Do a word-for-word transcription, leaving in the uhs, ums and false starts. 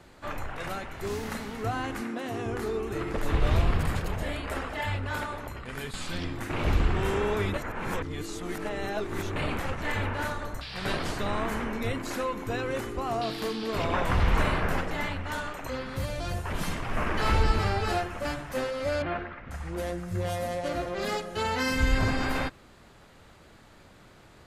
And I go right merrily along. Jingle jangle. And they sing, oh, you sweet Alice. Jingle jangle. And that song ain't so very far from wrong. Jingle jangle.